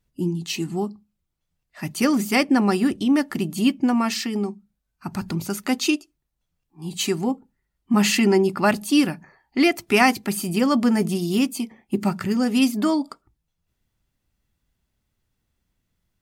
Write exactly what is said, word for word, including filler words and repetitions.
И ничего. Хотел взять на мое имя кредит на машину, а потом соскочить. Ничего. Машина не квартира. Лет пять посидела бы на диете и покрыла весь долг.